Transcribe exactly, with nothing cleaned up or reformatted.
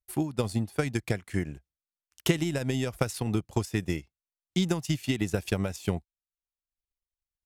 faux dans une feuille de calcul. Quelle est la meilleure façon de procéder? Identifiez les affirmations